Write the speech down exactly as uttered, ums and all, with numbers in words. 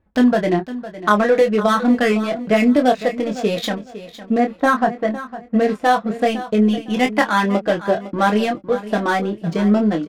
പത്തൊൻപതിന് അവളുടെ വിവാഹം കഴിഞ്ഞ് രണ്ട് വർഷത്തിന് ശേഷം മിർസ ഹസൻ, മിർസ ഹുസൈൻ എന്നീ ഇരട്ട ആൺമക്കൾക്ക് മറിയം ഉസ് സമാനി ജന്മം നൽകി.